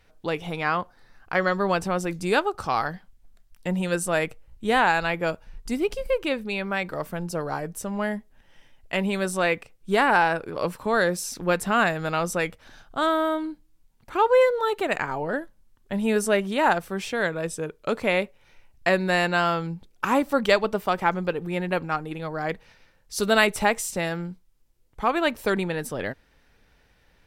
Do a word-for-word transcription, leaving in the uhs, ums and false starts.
like hang out. I remember one time I was like, do you have a car? And he was like, yeah. And I go, do you think you could give me and my girlfriends a ride somewhere? And he was like, yeah, of course. What time? And I was like, um, probably in like an hour. And he was like, yeah, for sure. And I said, okay. And then um, I forget what the fuck happened, but we ended up not needing a ride. So then I text him probably like thirty minutes later.